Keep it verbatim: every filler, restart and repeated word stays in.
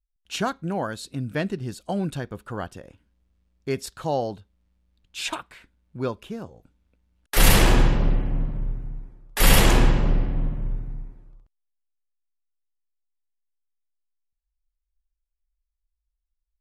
Chuck Norris invented his own type of karate. It's called Chuck Will Kill.